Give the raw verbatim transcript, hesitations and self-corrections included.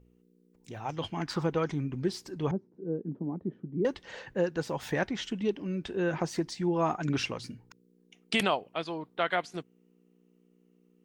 Ja, noch mal zur Verdeutlichung. Du bist du hast, äh, Informatik studiert, äh, das auch fertig studiert und, äh, hast jetzt Jura angeschlossen? Genau, also da gab's 'ne